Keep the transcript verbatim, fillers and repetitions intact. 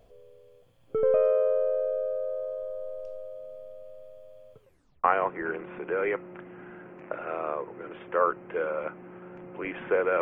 Here in Sedalia. Uh, we're going to start, uh, please set up